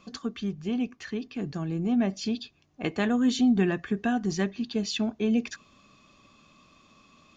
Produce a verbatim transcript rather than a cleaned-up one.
L'isotropie diélectrique dans les nématiques est à l'origine de la plupart des applications électroniques.